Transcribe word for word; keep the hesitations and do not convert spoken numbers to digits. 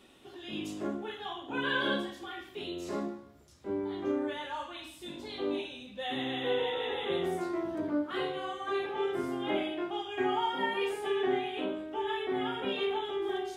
With the world at my feet, and red always suited me best. I know I won't sway over all I survey, but I now need a much